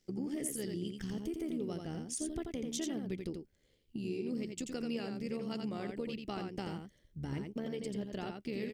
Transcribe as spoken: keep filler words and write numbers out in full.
ಮಗು ಹೆಸರಲ್ಲಿ ಖಾತೆ ತೆರೆಯುವಾಗ ಸ್ವಲ್ಪ ಟೆನ್ಷನ್ ಆಗ್ಬಿಟ್ಟು, ಏನು ಹೆಚ್ಚು ಕಮ್ಮಿ ಆಗ್ದಿರೋ ಹಾಗೆ ಮಾಡ್ಕೊಡಿಪ್ಪ ಅಂತ ಬ್ಯಾಂಕ್ ಮ್ಯಾನೇಜರ್ ಹತ್ರ ಕೇಳ್